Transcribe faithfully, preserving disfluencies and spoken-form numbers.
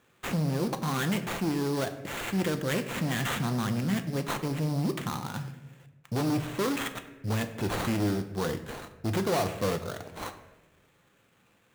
to move on to Cedar Breaks National Monument, which is in Utah. When we first went to Cedar Breaks, we took a lot of photographs.